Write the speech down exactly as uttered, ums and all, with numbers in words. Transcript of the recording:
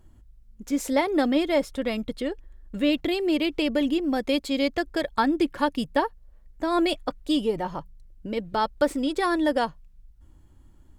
जिसलै नमें रैस्टोरैंट च वेटरें मेरे टेबल गी मते चिरे तक्कर अनदिक्खा कीता तां में अक्की गेदा हा। में बापस निं जान लगा।